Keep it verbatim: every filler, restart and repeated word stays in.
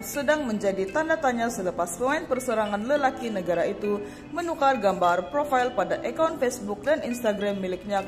sedang menjadi tanda tanya selepas pemain perserangan lelaki negara itu menukar gambar profil pada akun Facebook dan Instagram miliknya